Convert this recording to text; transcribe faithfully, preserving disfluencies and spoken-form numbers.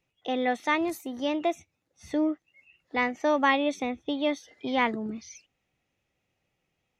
En los años siguientes, Su lanzó varios sencillos y álbumes.